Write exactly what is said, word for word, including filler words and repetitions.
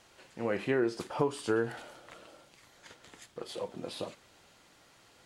Anyway, here is the poster. Let's open this up.